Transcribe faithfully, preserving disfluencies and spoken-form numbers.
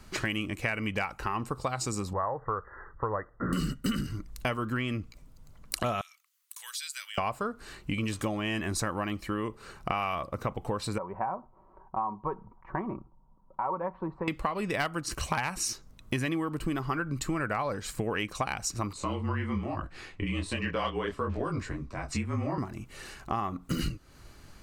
training academy dot com for classes as well for, for like evergreen uh, courses that we offer. You can just go in and start running through uh, a couple courses that we have. Um, but training, I would actually say probably the average class is anywhere between one hundred dollars and two hundred dollars for a class. Some, some of them are even more. If you can send your dog away for a board and train, that's even more money. Um,